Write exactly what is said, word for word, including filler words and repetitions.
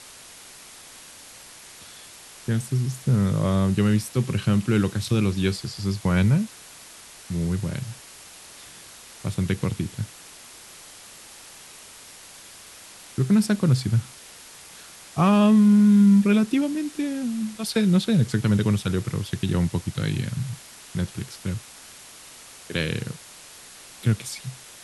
¿Qué estás visto? Ah, yo me he visto, por ejemplo, El ocaso de los dioses. Esa es buena. Muy buena. Bastante cortita. Creo que no es tan conocida. Um, relativamente, no sé, no sé exactamente cuándo salió, pero sé que lleva un poquito ahí en Netflix, creo. Creo. Creo que sí.